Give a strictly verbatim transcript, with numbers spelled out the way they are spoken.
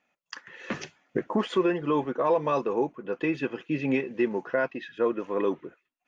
We koesterden geloof ik allemaal de hoop dat deze verkiezingen democratisch zouden verlopen.